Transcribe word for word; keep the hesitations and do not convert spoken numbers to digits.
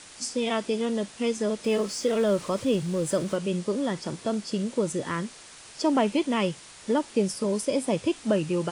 Sierra Pressure theo xê e lờ có thể mở rộng và bền vững là trọng tâm chính của dự án. Trong bài viết này, blog tiền số sẽ giải thích bảy điều